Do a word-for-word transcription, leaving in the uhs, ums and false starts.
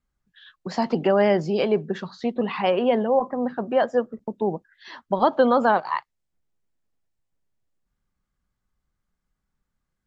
وساعة الجواز يقلب بشخصيته الحقيقية اللي هو كان مخبيها أصلا في الخطوبة. بغض النظر.